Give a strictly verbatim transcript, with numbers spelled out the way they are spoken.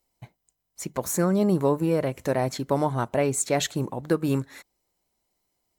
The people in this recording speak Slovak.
Si posilnený vo viere, ktorá ti pomohla prejsť ťažkým obdobím,